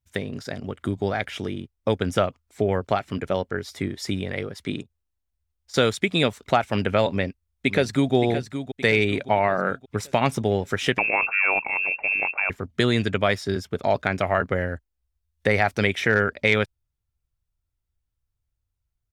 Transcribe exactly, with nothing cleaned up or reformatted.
things and what Google actually opens up for platform developers to see in A O S P. So speaking of platform development, because Google, because Google they because Google, are Google, responsible for shipping for billions of devices with all kinds of hardware, they have to make sure A O S